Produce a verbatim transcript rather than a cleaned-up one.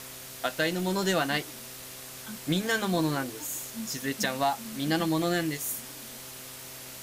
あたいのものではない。みんなのものなんです。しずえちゃんはみんなのものなんです。